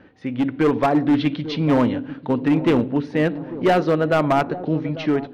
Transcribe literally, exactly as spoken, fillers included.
seguido pelo Vale do Jequitinhonha, com trinta e um por cento, e a Zona da Mata, com vinte e oito por cento.